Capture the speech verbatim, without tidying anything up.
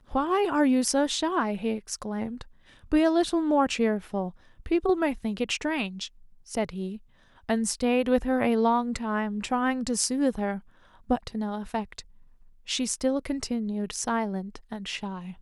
"Why are you so shy?" he exclaimed. "Be a little more cheerful. People may think it strange," said he, and stayed with her a long time, trying to soothe her, but to no effect. She still continued silent and shy.